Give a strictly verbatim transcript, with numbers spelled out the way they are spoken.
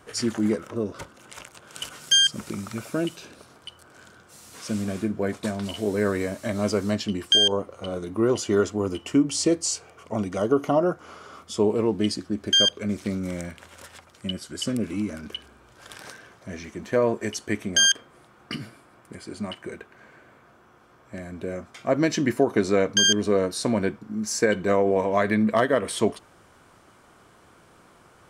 Let's see if we get a little something different. I mean, I did wipe down the whole area, and as I mentioned before, uh, the grills here is where the tube sits on the Geiger counter, so it'll basically pick up anything uh, in its vicinity, and as you can tell, it's picking up. This is not good. And uh, I've mentioned before, because uh, there was a someone that said, "Oh, well, I didn't. I got to soak